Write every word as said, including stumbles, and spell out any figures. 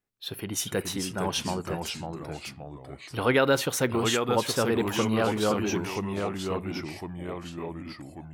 se félicita-t-il d'un hochement de tête. Il regarda sur sa gauche pour observer les premières lueurs du jour.